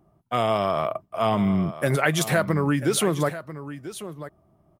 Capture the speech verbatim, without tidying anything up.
Uh, um, and I just happened to read this one. I was like, happened to read this one. I was like.